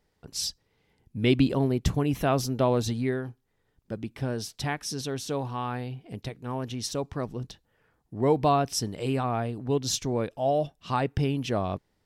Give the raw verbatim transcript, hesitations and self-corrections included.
maybe only twenty thousand dollars a year, but because taxes are so high and technology so prevalent, robots and A I will destroy all high-paying jobs